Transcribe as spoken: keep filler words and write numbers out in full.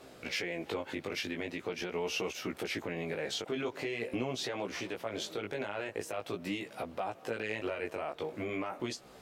per cento i procedimenti di codice rosso sul fascicolo in ingresso. Quello che non siamo riusciti a fare nel settore penale è stato di abbattere l'arretrato, ma questo